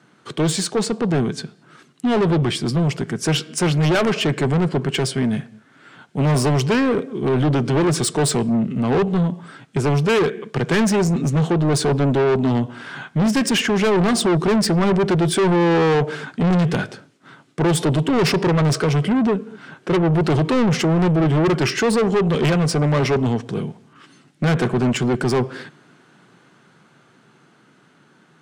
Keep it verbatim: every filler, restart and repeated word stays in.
Хтось із скоса подивиться. Ну, але вибачте, знову ж таки, це ж, це ж не явище, яке виникло під час війни. У нас завжди люди дивилися скоса один на одного, і завжди претензії знаходилися один до одного. Мені здається, що вже у нас, у українців, має бути до цього імунітет. Просто до того, що про мене скажуть люди, треба бути готовим, що вони будуть говорити що завгодно, і я на це не маю жодного впливу. Знаєте, як один чоловік казав,